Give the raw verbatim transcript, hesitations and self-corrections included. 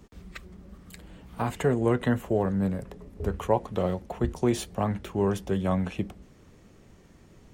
After lurking for a minute, the crocodile quickly sprang towards the young hippo.